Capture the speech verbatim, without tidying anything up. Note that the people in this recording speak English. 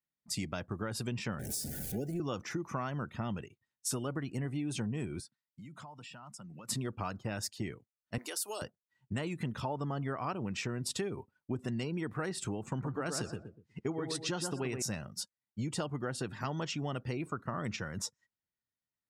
To you by Progressive Insurance. Whether you love true crime or comedy, celebrity interviews or news, you call the shots on what's in your podcast queue. And guess what? Now you can call them on your auto insurance too with the Name Your Price tool from Progressive. Progressive. It, works it works just, just the way, way it sounds. You tell Progressive how much you want to pay for car insurance,